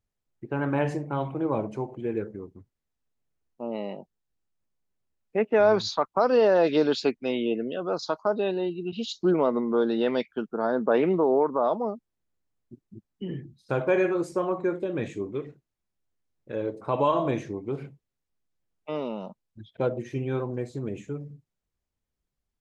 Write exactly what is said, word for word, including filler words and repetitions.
Bir tane Mersin tantuni vardı. Çok güzel yapıyordu. Hmm. Peki abi Hı. Sakarya'ya gelirsek ne yiyelim ya? Ben Sakarya ile ilgili hiç duymadım böyle yemek kültürü. Hani dayım da orada ama. Sakarya'da ıslama köfte meşhurdur. Ee, kabağı meşhurdur. Hmm. Başka düşünüyorum nesi meşhur?